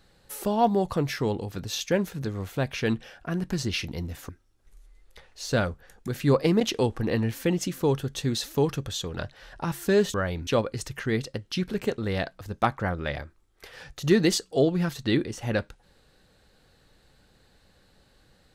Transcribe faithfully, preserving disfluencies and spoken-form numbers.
far more control over the strength of the reflection and the position in the frame. So, with your image open in Infinity Photo two's photo persona, our first frame job is to create a duplicate layer of the background layer. To do this, all we have to do is head up